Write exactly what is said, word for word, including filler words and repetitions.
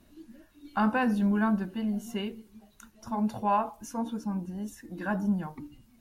Impasse du Moulin de Pellissey, trente-trois, cent soixante-dix Gradignan